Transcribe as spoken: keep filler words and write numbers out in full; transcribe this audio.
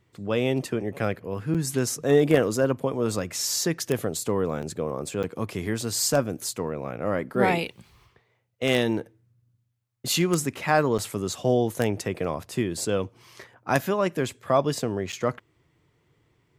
way into it and you're kind of like, well, who's this? And again, it was at a point where there's like six different storylines going on. So you're like, okay, here's a seventh storyline. All right, great. Right. And she was the catalyst for this whole thing taking off too. So I feel like there's probably some restructuring